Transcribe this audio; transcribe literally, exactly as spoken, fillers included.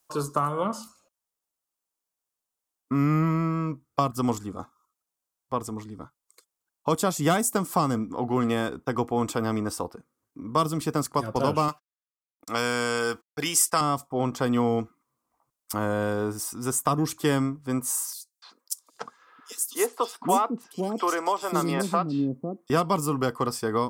to jest Dallas? Mm, bardzo możliwe. Bardzo możliwe. Chociaż ja jestem fanem ogólnie tego połączenia Minnesoty. Bardzo mi się ten skład ja podoba. E, Priesta w połączeniu e, z, ze Staruszkiem, więc jest, jest to skład, skład który może który namieszać. Może namieszać. Ja bardzo lubię Akorasiego.